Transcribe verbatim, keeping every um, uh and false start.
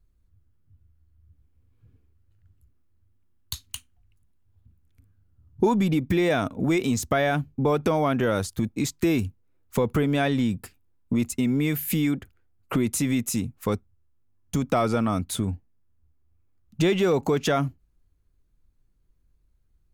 Who be the player wey inspire Bolton Wanderers to stay for Premier League with im midfield creativity for two thousand two? J J Okocha.